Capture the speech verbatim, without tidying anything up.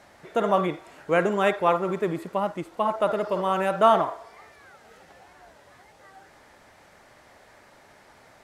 උත්තර මගින් වැඩුණු අයෙක් වර්ග විත විසිපහ තිස්පහත් අතර ප්‍රමාණයක් දානවා.